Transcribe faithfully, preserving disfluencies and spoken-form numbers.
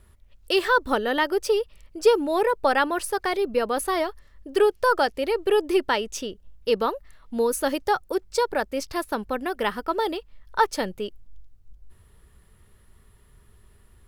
ଏହା ଭଲ ଲାଗୁଛି ଯେ ମୋର ପରାମର୍ଶକାରୀ ବ୍ୟବସାୟ ଦ୍ରୁତ ଗତିରେ ବୃଦ୍ଧି ପାଇଛି, ଏବଂ ମୋ ସହିତ ଉଚ୍ଚ ପ୍ରତିଷ୍ଠା ସମ୍ପନ୍ନ ଗ୍ରାହକମାନେ ଅଛନ୍ତି।